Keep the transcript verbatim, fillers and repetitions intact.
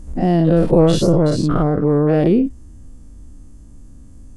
And of course the horse and cart were ready.